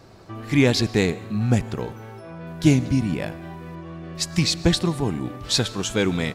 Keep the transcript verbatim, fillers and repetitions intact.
Χρειάζεται μέτρο και εμπειρία. Στη Σπέστρο Βόλου σας προσφέρουμε